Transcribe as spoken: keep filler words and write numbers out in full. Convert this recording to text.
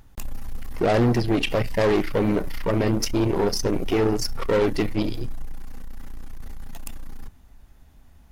The island is reached by ferry from Fromentine or Saint Gilles Croix de Vie.